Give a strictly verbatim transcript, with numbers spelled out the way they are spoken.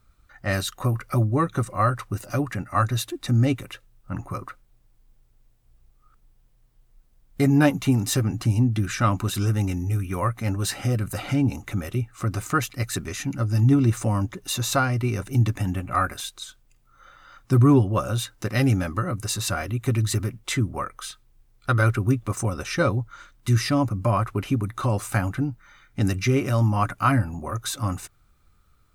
as, quote, a work of art without an artist to make it, unquote. In nineteen seventeen, Duchamp was living in New York and was head of the hanging committee for the first exhibition of the newly formed Society of Independent Artists. The rule was that any member of the society could exhibit two works. About a week before the show, Duchamp bought what he would call Fountain in the J L Mott Iron Works on